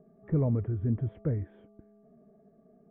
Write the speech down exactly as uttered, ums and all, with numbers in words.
kilometers into space.